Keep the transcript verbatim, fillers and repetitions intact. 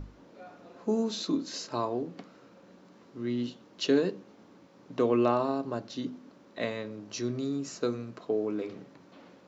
Hu Tsu Tau Richard Dollah Majid and Junie Sng Poh Leng